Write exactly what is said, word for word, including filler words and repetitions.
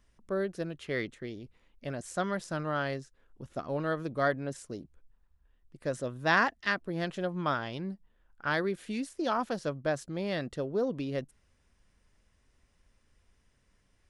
birds and a cherry tree in a summer sunrise with the owner of the garden asleep. Because of that apprehension of mine, I refused the office of best man till Willoughby had